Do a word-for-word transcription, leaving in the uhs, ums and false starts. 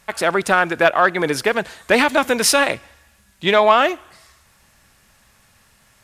every time that that argument is given, they have nothing to say. Do you know why?